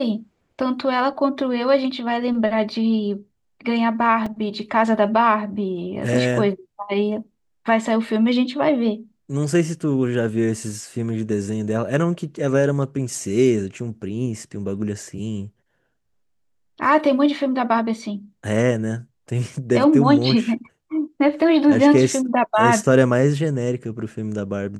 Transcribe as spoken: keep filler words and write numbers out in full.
Sim, tanto ela quanto eu, a gente vai lembrar de ganhar Barbie, de Casa da Barbie, essas É, coisas. Aí vai sair o filme e a gente vai ver. não sei se tu já viu esses filmes de desenho dela. Era um que ela era uma princesa, tinha um príncipe, um bagulho assim. Ah, tem um monte de filme da Barbie assim. É, né? Tem, É deve um ter um monte. monte. Deve ter uns Acho que é, duzentos a his- filmes da é a Barbie. história mais genérica pro filme da Barbie.